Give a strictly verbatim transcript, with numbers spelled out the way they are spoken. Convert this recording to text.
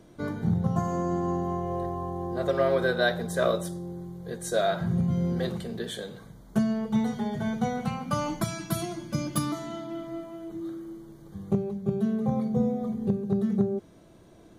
Nothing wrong with it that I can tell. It's it's uh, mint condition.